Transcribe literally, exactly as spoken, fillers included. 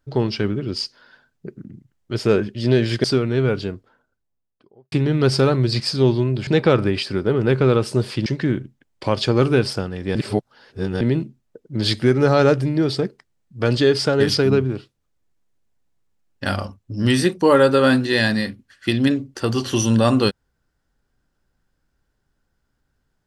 konuşabiliriz. Mesela yine Yüzük örneği vereceğim. O filmin mesela müziksiz olduğunu düşün. Ne kadar değiştiriyor değil mi? Ne kadar aslında film. Çünkü parçaları da efsaneydi. Yani yani filmin müziklerini hala dinliyorsak bence efsanevi Kesin. sayılabilir. Ya müzik bu arada bence yani filmin tadı tuzundan da